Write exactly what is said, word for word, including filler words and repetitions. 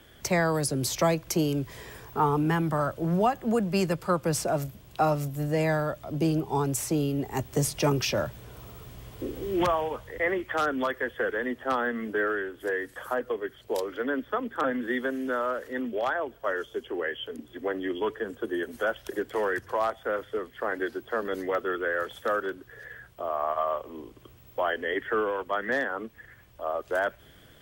terrorism strike team uh, member. What would be the purpose of, of their being on scene at this juncture? Well, anytime, like I said, anytime there is a type of explosion, and sometimes even uh, in wildfire situations, when you look into the investigatory process of trying to determine whether they are started uh, by nature or by man, uh, that's